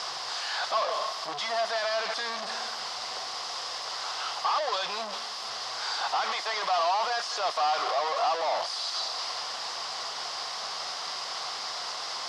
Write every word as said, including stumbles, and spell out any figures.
Oh, would you have that attitude? I wouldn't. I'd be thinking about all that stuff I, I, I lost.